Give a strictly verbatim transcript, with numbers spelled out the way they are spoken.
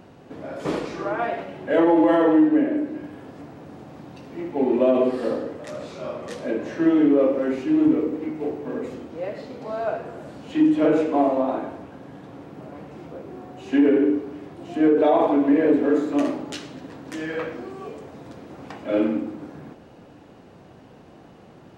That's right. Everywhere we went, people loved her and truly loved her. She was a people person. Yes, she was. She touched my life. She, she adopted me as her son. Yeah. And